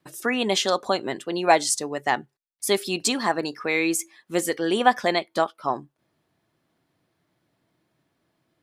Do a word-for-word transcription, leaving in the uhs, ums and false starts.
a free initial appointment when you register with them. So if you do have any queries, visit leva clinic dot com.